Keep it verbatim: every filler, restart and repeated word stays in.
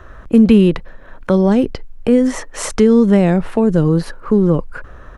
Indeed, the light is still there for those who look.